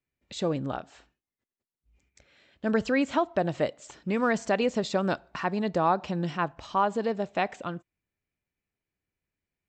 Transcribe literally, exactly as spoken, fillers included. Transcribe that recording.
showing love. Number three is health benefits. Numerous studies have shown that having a dog can have positive effects on